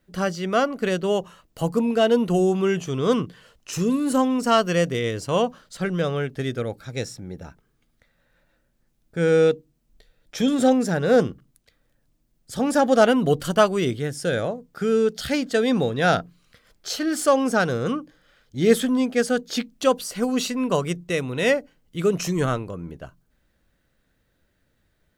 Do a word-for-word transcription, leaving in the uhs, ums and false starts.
하지만 그래도 버금가는 도움을 주는 준성사들에 대해서 설명을 드리도록 하겠습니다. 그 준성사는 성사보다는 못하다고 얘기했어요. 그 차이점이 뭐냐? 칠성사는 예수님께서 직접 세우신 거기 때문에 이건 중요한 겁니다.